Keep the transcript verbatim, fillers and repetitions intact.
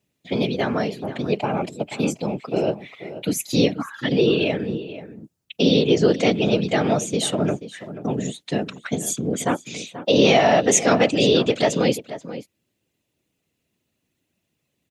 Bien évidemment, ils sont payés par l'entreprise, donc heu, tout ce qui est vols et hem et les hôtels, bien évidemment, c'est sur nous. Donc juste, heu, pour préciser ça et heu, parce qu'en fait, les déplacements, ils